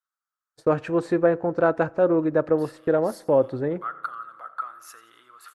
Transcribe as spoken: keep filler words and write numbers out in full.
Sorte você vai encontrar a tartaruga e dá pra você tirar umas fotos, hein? Bacana, bacana. Isso aí, você